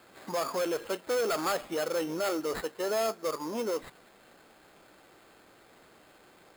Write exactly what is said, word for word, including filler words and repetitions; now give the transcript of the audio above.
Bajo el efecto de la magia, Reinaldo se queda dormido.